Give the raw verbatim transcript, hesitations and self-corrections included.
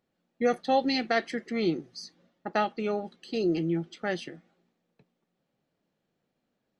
You have told me about your dreams, about the old king and your treasure.